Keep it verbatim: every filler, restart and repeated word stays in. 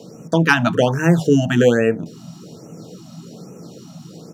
ต้องการแบบร้องไห้โฮไปเลย